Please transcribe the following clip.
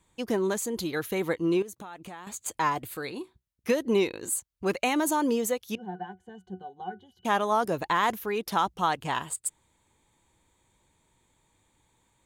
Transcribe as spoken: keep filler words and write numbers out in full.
You can listen to your favorite news podcasts ad-free. Good news. With Amazon Music, you have access to the largest catalog of ad-free top podcasts.